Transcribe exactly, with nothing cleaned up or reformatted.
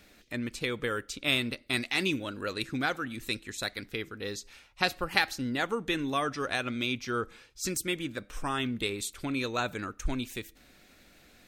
and Matteo Berrettini, and, and anyone really, whomever you think your second favorite is, has perhaps never been larger at a major since maybe the prime days, twenty eleven or twenty fifteen.